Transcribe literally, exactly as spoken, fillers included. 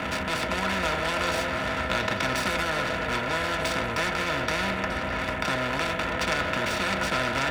This morning I want us uh, to consider the words of Baker and Dave from Luke chapter six. I